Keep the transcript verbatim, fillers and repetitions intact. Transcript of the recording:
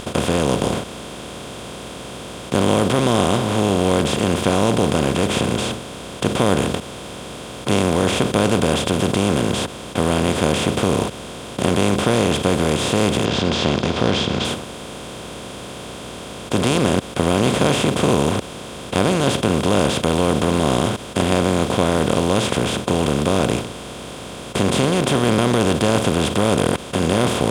available. The Lord Brahma, who awards infallible benedictions, departed, being worshipped by the best of the demons, Hiranyakashipu, and being praised by great sages and saintly persons. The demon, Hiranyakashipu, having thus been blessed by Lord Brahma, and having acquired a lustrous golden body, continued to remember the death of his brother, and therefore